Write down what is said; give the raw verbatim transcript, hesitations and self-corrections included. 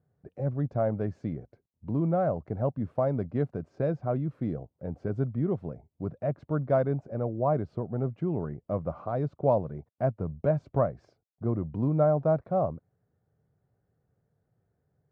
every time they see it. Blue Nile can help you find the gift that says how you feel and says it beautifully, with expert guidance and a wide assortment of jewelry of the highest quality at the best price. Go to Blue Nile dot com